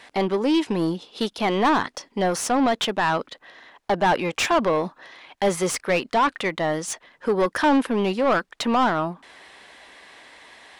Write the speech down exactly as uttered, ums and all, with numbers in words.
And believe me, he cannot know so much about, about your trouble as this great doctor does, who will come from New York tomorrow.